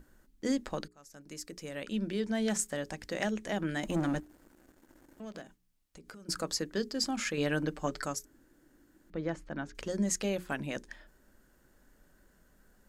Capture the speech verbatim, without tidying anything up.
I podcasten diskuterar inbjudna gäster ett aktuellt ämne inom ett område. Det kunskapsutbyte som sker under podcast på gästernas kliniska erfarenhet